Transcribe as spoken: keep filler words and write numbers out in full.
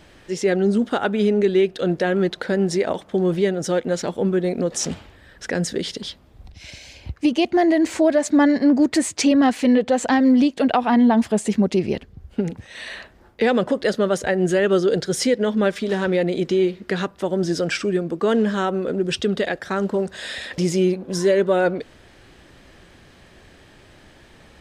Sie haben ein super Abi hingelegt und damit können Sie auch promovieren und sollten das auch unbedingt nutzen. Das ist ganz wichtig. Wie geht man denn vor, dass man ein gutes Thema findet, das einem liegt und auch einen langfristig motiviert? Hm. Ja, man guckt erstmal, was einen selber so interessiert. Nochmal, viele haben ja eine Idee gehabt, warum sie so ein Studium begonnen haben, eine bestimmte Erkrankung, die sie selber